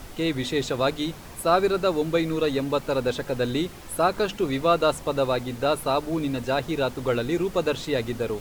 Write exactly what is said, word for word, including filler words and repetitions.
K ವಿಶೇಷವಾಗಿ ಸಾವಿರದ ಒಂಬೈನೂರ ಎಂಬತ್ತರ ದಶಕದಲ್ಲಿ ಸಾಕಷ್ಟು ವಿವಾದಾಸ್ಪದವಾಗಿದ್ದ ಸಾಬೂನಿನ ಜಾಹೀರಾತುಗಳಲ್ಲಿ ರೂಪದರ್ಶಿಯಾಗಿದ್ದರು.